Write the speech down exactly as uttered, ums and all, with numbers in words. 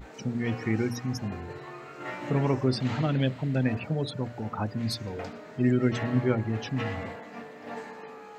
종류의 죄를 생산한다. 그러므로 그것은 하나님의 판단에 혐오스럽고 가증스러워 인류를 정죄하기에 충분하다.